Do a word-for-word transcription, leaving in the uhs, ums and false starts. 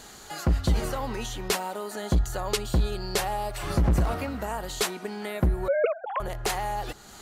She told me she models and she told me she an actress. Talking about her, she been everywhere on the atlas.